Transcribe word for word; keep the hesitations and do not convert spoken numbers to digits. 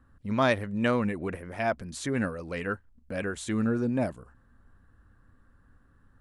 You might have known it would have happened sooner or later. Better sooner than never.